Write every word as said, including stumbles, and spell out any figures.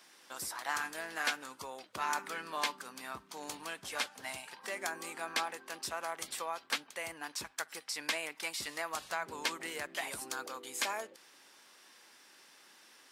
너 사랑을 나누고 밥을 먹으며 꿈을 켰네. 그때가 네가 말했던 차라리 좋았던 때. 난 착각했지 매일 갱신해왔다고 우리야. 기억나 거기 살